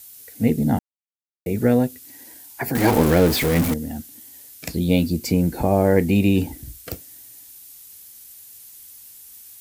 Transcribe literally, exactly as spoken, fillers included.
Maybe not. A relic? I forgot what relics are in here, man. It's a Yankee team card. Didi.